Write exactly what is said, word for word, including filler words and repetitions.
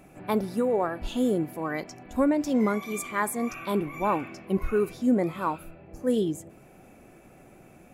And you're paying for it. Tormenting monkeys hasn't and won't improve human health. Please,